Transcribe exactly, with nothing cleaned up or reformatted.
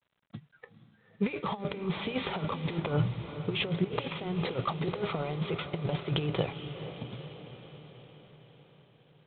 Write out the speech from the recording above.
Rick Horton seized her computer, which was later sent to a computer forensics investigator.